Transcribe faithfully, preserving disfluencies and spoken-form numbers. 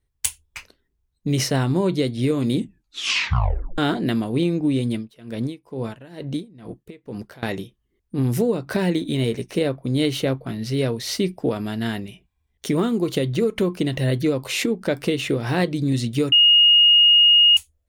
Ni saa moja jioni na mawingu yenye mchanganyiko wa radi na upepo mkali. Mvua kali inaelekea kunyesha kuanzia usiku wa manane. Kiwango cha joto kinatarajiwa kushuka kesho hadi nyuzi joto